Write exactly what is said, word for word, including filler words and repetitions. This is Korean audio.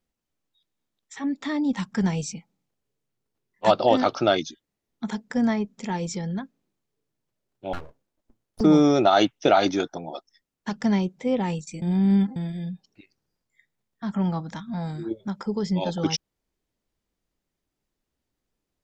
삼 탄이 다크나이즈. 어, 어, 다크, 다크나이즈. 아, 다크나이트 라이즈였나? 어, 그거. 그 나이트 라이즈였던 것 같아. 다크나이트 라이즈. 음, 음. 아, 그런가 보다. 어. 그, 나 그거 진짜 어, 그 좋아해.